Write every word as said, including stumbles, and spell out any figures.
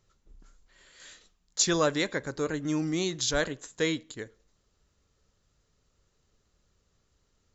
человека, который не умеет жарить стейки